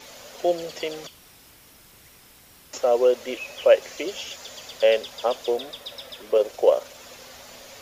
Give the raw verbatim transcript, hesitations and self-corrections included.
home team sour deep fried fish and apam berkuah.